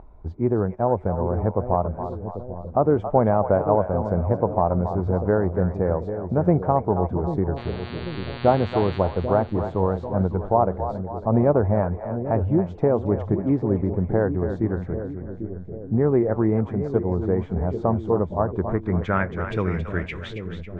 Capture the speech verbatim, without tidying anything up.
is either an elephant or a hippopotamus. Others point out that elephants and hippopotamuses have very thin tails, nothing comparable to a cedar tree. Dinosaurs like the Brachiosaurus and the Diplodocus, on the other hand, had huge tails which could easily be compared to a cedar tree. Nearly every ancient civilization has some sort of art depicting giant reptilian creatures.